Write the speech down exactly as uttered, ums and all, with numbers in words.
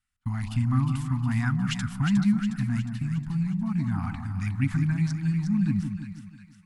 So I came out from my ambush to find you, and I came upon your bodyguard, and they recognized me as London.